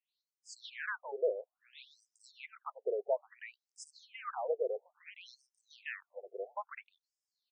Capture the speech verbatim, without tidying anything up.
எனக்கு ரொம்ப பிடிக்கும்.